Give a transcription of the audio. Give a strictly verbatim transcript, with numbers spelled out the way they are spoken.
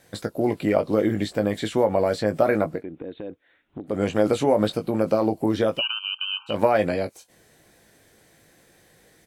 sitä kulkijaa tulee yhdistäneeksi suomalaiseen tarinaperinteeseen, mutta myös meiltä Suomesta tunnetaan lukuisia tarinoita, vainajat.